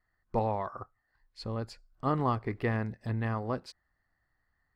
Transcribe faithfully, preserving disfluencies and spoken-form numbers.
bar. So let's unlock again, and now let's